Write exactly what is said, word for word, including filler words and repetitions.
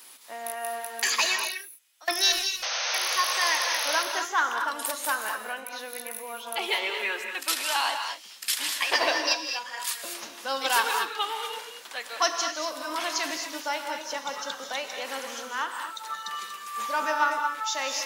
Eee... Oni... No tam te same, tam te same. Brońki, żeby nie było, że... Ej, ja nie umiem z tego grać. A ja umiem trochę. Dobra. Chodźcie tu, wy możecie być tutaj, chodźcie, chodźcie tutaj. Jedna drużyna. Zrobię wam przejście.